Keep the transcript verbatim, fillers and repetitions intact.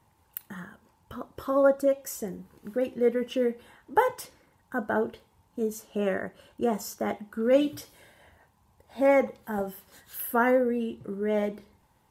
uh, po politics and great literature, but about his hair. Yes, that great head of fiery red